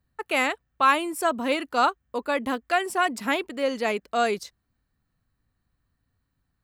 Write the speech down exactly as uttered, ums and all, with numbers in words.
केँ पानिसँ भरि कऽ ओकर ढक्कनसँ झाँपि देल जाइत अछि।